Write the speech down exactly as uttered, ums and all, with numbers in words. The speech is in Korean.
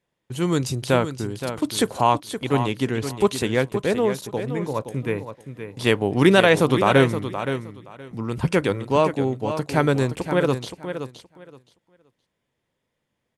요즘은 진짜 요즘은 그 진짜 스포츠 그 과학 스포츠 이런 과학 얘기를 이런 스포츠 얘기를 얘기할 때 스포츠 빼놓을 얘기할 때 수가 없는 빼놓을 것 수가 없는 같은데 것 같은데 이제 뭐 이제 뭐 우리나라에서도 나름 우리나라에서도 나름 물론 학격 학격 연구하고 뭐 어떻게 연구하고 뭐 하면은 어떻게 조금이라도 하면은 조금이라도 조금이라도